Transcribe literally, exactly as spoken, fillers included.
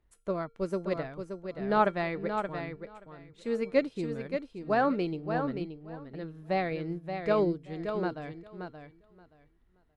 Thorpe was a widow, was a widow, not a very rich not one. A very rich one. She was a good-humored, good well-meaning, well-meaning woman, and a very indulgent mother. mother.